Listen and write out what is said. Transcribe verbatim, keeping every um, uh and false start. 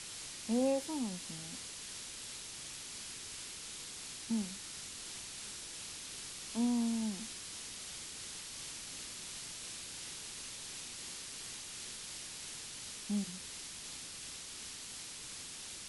えー、そうなんですね。うん。うーん。うん。